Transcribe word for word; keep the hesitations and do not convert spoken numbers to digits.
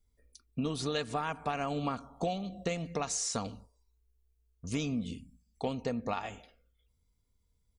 nos levar para uma contemplação. Vinde, contemplai.